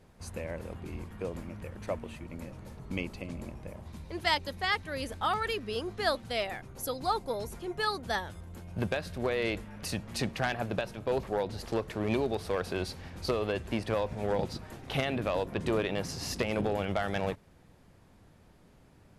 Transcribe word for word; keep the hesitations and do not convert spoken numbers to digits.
It's there, they'll be building it there, troubleshooting it, maintaining it there. In fact, a factory is already being built there, so locals can build them. The best way to, to try and have the best of both worlds is to look to renewable sources so that these developing worlds can develop, but do it in a sustainable and environmentally